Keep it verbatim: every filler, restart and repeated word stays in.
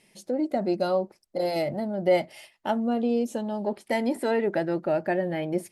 一人旅が多くて、なので、あんまりそのご期待に沿えるかどうかわからないんです